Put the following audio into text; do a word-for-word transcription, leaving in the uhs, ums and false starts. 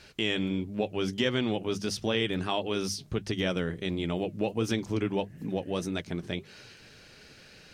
in what was given, what was displayed, and how it was put together, and you know what what was included, what what wasn't, that kind of thing.